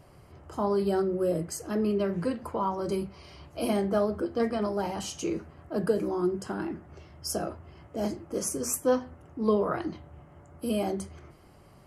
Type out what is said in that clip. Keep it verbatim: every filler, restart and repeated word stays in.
Paula Young wigs. I mean, they're good quality, and they'll they're going to last you a good long time. So that this is the Lauren, and